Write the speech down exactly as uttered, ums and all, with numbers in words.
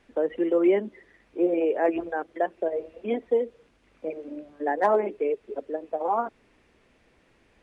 para decirlo bien, eh, hay una plaza de niñeces en la nave, que es la planta baja,